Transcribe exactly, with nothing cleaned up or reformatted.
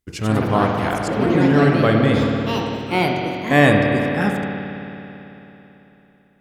Vagina Podcast, written and narrated by me. And, and, and with After.